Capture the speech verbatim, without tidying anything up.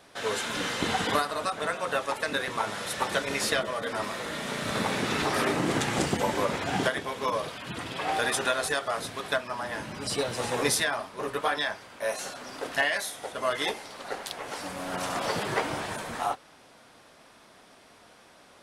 Rata-rata barang kau dapatkan dari mana? Sebutkan inisial kalau ada nama. Bogor. Dari Bogor. Dari saudara siapa? Sebutkan namanya. Inisial. Inisial. Huruf depannya. S. S. Siapa lagi?